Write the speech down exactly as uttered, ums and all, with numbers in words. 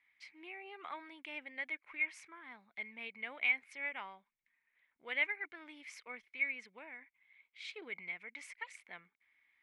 Miriam only gave another queer smile and made no answer at all. Whatever her beliefs or theories were, she would never discuss them.